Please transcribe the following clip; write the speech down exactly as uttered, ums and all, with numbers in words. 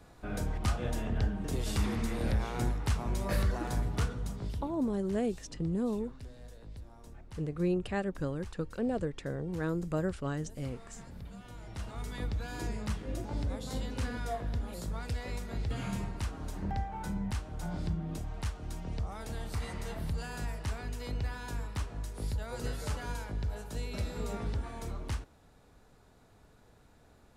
All my legs to know. And the green caterpillar took another turn round the butterfly's eggs.